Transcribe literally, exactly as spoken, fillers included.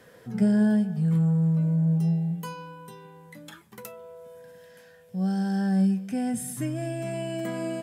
Ganhou. Ai, que sim.